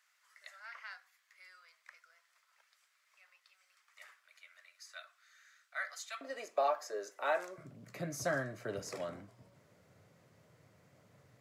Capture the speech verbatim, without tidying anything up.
Because yeah. I have Pooh and Piglet. Yeah, Mickey and Minnie. Yeah, Mickey and Minnie. So, all right, let's jump into these boxes. I'm concerned for this one.